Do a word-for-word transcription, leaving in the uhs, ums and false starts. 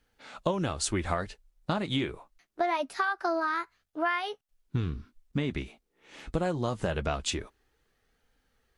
Oh no, sweetheart, not at you. But I talk a lot, right? Hmm, maybe. But I love that about you.